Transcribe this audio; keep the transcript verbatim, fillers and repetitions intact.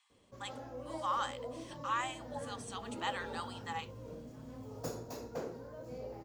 like move on. I will feel so much better knowing that I